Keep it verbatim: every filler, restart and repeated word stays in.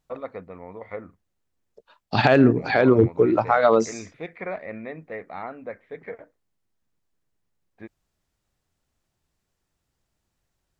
قال لك ده الموضوع حلو. حلو الموضوع حلو الموضوع وكل يستاهل. حاجة بس. الفكرة ان انت يبقى عندك فكرة